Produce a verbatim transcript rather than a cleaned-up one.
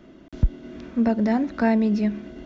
богдан в камеди